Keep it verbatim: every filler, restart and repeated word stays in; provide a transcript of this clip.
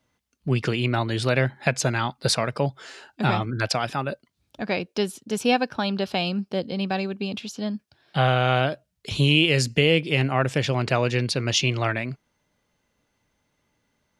weekly email newsletter had sent out this article. Okay. Um, and that's how I found it. Okay. Does does he have a claim to fame that anybody would be interested in? Uh, he is big in artificial intelligence and machine learning.